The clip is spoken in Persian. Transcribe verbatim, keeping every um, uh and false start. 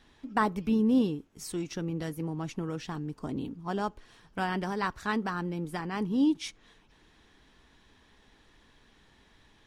بدبینی سویچ رو میندازیم و ماشین رو روشن میکنیم. حالا راننده ها لبخند به هم نمیزنن هیچ.